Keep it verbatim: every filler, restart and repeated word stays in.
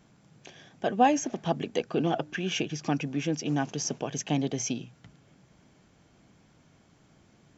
But why serve a public that could not appreciate his contributions enough to support his candidacy?